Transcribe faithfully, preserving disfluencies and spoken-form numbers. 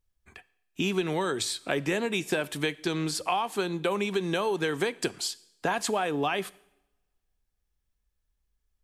Even worse, identity theft victims often don't even know they're victims. That's why life